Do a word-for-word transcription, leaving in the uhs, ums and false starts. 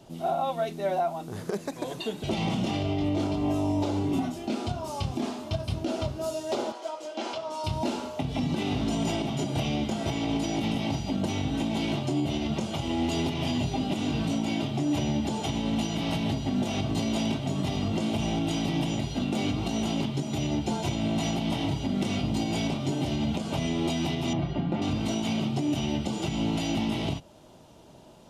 Oh, right there, that one.